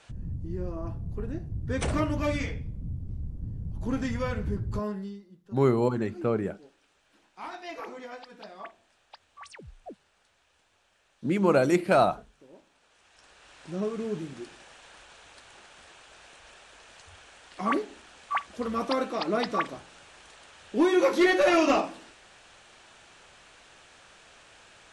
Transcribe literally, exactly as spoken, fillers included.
いやー、これで別館の鍵。これでいわゆる別館に行った。Muy buena historia. 雨が降り始めたよ。Mi moraleja. ダウンローディング。あれ？これまたあれか、ライターか。オイルが切れたようだ。